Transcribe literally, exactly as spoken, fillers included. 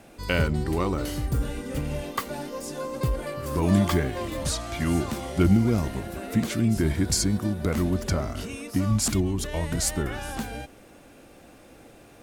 and Dwele. Boney James, Pure, the new album featuring the hit single Better With Time, in stores August third.